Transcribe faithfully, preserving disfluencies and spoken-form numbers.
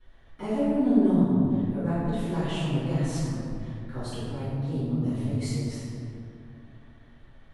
Ever and anon a rapid flash on the gas lamp cast a bright gleam on their faces.